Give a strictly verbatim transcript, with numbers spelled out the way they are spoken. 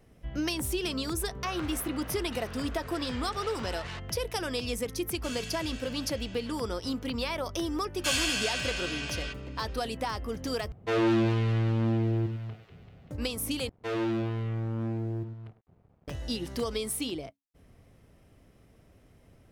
Mensile News è in distribuzione gratuita con il nuovo numero. Cercalo negli esercizi commerciali in provincia di Belluno, in Primiero e in molti comuni di altre province. Attualità, cultura. Mensile. Il tuo mensile.